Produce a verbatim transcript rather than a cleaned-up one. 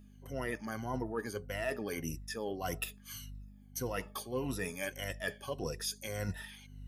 point, my mom would work as a bag lady till like till like closing at, at, at Publix. And